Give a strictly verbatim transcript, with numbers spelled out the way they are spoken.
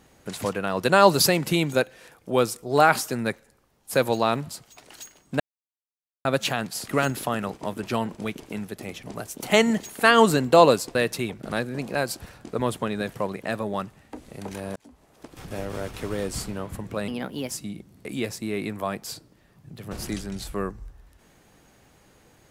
for Denial. Denial, the same team that was last in the several lands, now have a chance. Grand final of the John Wick Invitational. That's ten thousand dollars their team, and I think that's the most money they've probably ever won in their, their uh, careers. You know, from playing you know E S E A invites in different seasons for